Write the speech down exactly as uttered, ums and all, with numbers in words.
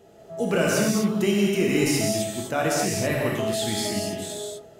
O Brasil não tem interesse em disputar esse recorde de suicídios.